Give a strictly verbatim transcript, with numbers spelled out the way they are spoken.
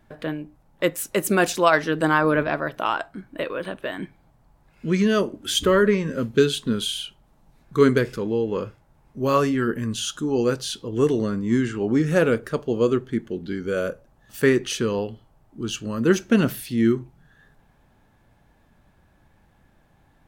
And it's it's much larger than I would have ever thought it would have been. Well, you know, starting a business, going back to Lola, while you're in school, that's a little unusual. We've had a couple of other people do that. Fayette Chill was one. There's been a few.